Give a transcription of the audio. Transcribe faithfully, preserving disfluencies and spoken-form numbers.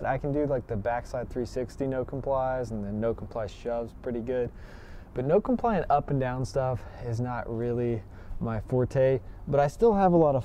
I can do like the backside three sixty no complies and then no comply shoves pretty good. But no comply and up and down stuff is not really my forte. But I still have a lot of